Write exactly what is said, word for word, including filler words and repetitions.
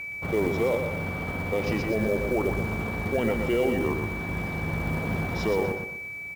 goes up. That's just one more point of, point of failure. So